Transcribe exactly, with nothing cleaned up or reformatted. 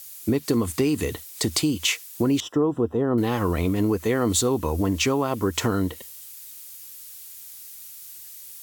Miktam of David, to teach, when he strove with Aram Naharaim and with Aram Zobah when Joab returned.